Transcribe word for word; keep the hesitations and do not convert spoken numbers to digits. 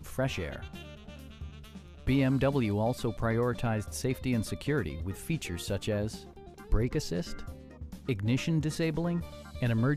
fresh air. B M W also prioritized safety and security with features such as brake assist, ignition disabling, and emergency